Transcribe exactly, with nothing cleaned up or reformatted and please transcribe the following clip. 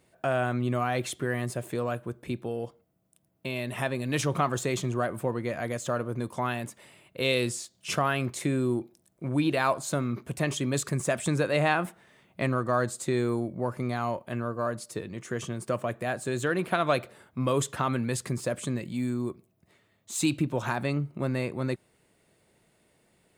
um, you know, I experience, I feel like with people and having initial conversations right before we get, I get started with new clients is trying to weed out some potentially misconceptions that they have in regards to working out, in regards to nutrition and stuff like that. So is there any kind of like most common misconception that you see people having when they, when they,